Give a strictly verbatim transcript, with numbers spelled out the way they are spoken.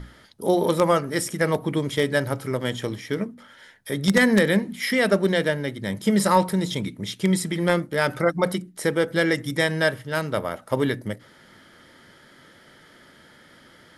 O, o zaman eskiden okuduğum şeyden hatırlamaya çalışıyorum. E, gidenlerin şu ya da bu nedenle giden. Kimisi altın için gitmiş. Kimisi bilmem yani pragmatik sebeplerle gidenler falan da var. Kabul etmek.